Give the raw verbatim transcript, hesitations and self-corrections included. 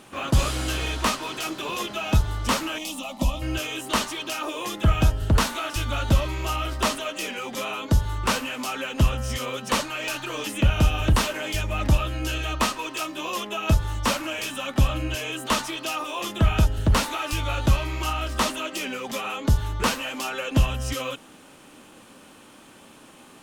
Погонные по путям туда, черные законные, значит до утра. Расскажи-ка дома, что за делюга. Принимали ночью черные друзья. Серые вагонные по путям туда, черные законные, значит до утра. Расскажи-ка дома, что за делюга. Принимали ночью.